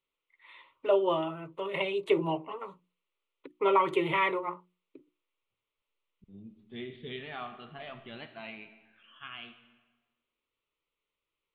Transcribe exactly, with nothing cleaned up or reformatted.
Lower tôi hay trừ một lắm, lâu lâu trừ hai được không? Tùy tùy đấy ông, tôi thấy ông chơi lết đây hai